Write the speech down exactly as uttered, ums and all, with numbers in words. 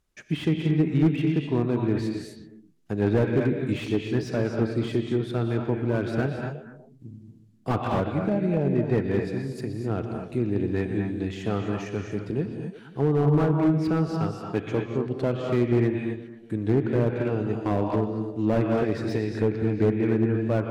Bir şekilde iyi bir şekilde kullanabilirsiniz. Hani özellikle bir işletme sayfası işletiyorsan ve popülersen akar gider yani demez senin artık gelirine, ününe, şanına, şöhretine. Ama normal bir insansan ve çok da bu tarz şeylerin gündelik hayatına hani aldığın like sayısı senin kaliteni belirlemediğinin farkı